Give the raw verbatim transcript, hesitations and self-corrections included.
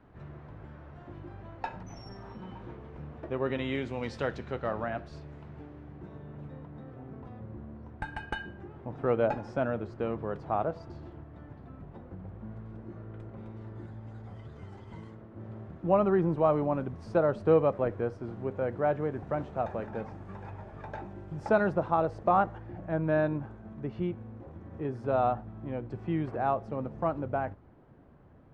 that we're going to use when we start to cook our ramps. We'll throw that in the center of the stove where it's hottest. One of the reasons why we wanted to set our stove up like this is with a graduated French top like this. The center is the hottest spot, and then the heat is uh, you know, diffused out, so in the front and the back